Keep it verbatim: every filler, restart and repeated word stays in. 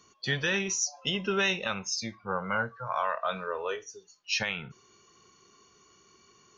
Today, Speedway and Super America are unrelated chains.